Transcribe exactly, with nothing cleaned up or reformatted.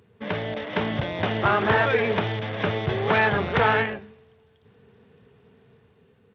I'm happy when I'm crying.